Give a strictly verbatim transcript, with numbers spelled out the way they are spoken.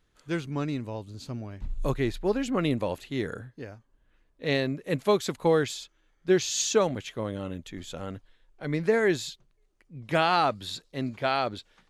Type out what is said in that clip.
There's money involved in some way. Okay, well, there's money involved here. Yeah. And and folks, of course, there's so much going on in Tucson. I mean, there is gobs and gobs.